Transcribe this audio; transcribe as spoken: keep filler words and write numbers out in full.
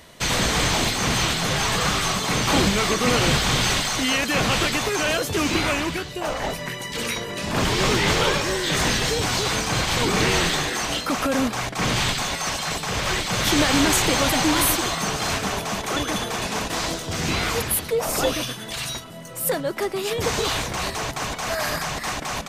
んなことなら家で畑耕しておけばよかった。心決まりましてございます。美しいその輝き。